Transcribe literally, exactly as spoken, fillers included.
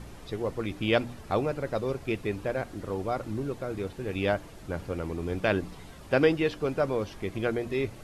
Chegou a policía a un atracador que tentara roubar nun local de hostelería na zona monumental. Tamén lles contamos que finalmente